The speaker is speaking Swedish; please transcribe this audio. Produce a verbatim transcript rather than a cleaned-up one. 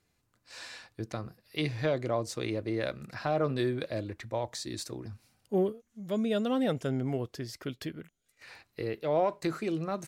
Utan i hög grad så är vi här och nu eller tillbaks i historien. Och vad menar man egentligen med måltidskultur? Ja, till skillnad